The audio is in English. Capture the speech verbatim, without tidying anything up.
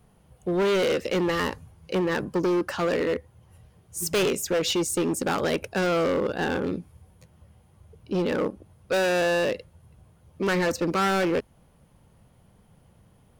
live in that in that blue color space where she sings about like, oh, um, you know, uh, my heart's been borrowed.